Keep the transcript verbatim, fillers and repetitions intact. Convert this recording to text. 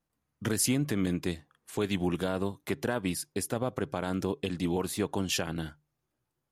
Recientemente fue divulgado que Travis estaba preparando el divorcio con Shanna.